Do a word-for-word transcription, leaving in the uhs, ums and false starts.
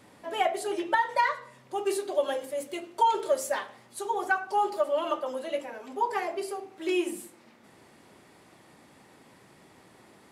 Après abiso libanda pour biso to manifester contre ça. Ce que vous êtes contre vraiment makambo les canam. Mboka abiso please.